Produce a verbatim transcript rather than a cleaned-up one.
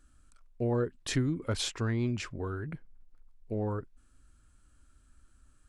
or to a strange word, or